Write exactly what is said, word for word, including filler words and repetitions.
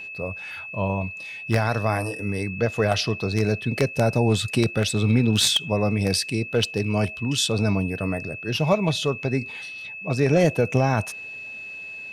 A, a járvány még befolyásolta az életünket, tehát ahhoz képest, az a mínusz valamihez képest egy nagy plusz, az nem annyira meglepő. És a harmadszor pedig azért lehetett látni,